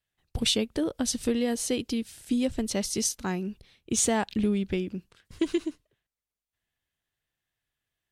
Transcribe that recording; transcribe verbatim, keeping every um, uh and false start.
projektet, og selvfølgelig at se de fire fantastiske drenge, især Louis Baben.